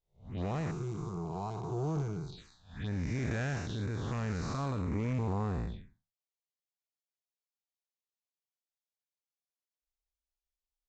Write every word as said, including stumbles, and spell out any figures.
white orders, and he has to define a solid green line.